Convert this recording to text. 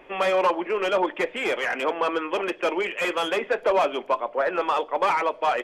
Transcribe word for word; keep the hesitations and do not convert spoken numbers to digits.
هم يروجون له الكثير، يعني هم من ضمن الترويج أيضا ليس التوازن فقط وإنما القضاء على الطائفة.